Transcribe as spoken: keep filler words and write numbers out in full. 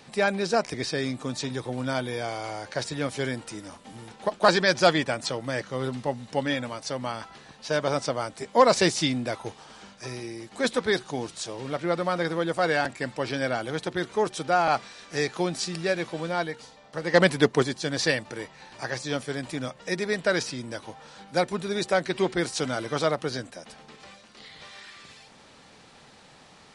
Tanti anni esatti che sei in consiglio comunale a Castiglion Fiorentino, Qu- quasi mezza vita insomma, ecco, un po', un po' meno, ma insomma sei abbastanza avanti. Ora sei sindaco, eh, questo percorso, la prima domanda che ti voglio fare è anche un po' generale, questo percorso da eh, consigliere comunale praticamente di opposizione sempre a Castiglion Fiorentino e diventare sindaco, dal punto di vista anche tuo personale, cosa ha rappresentato?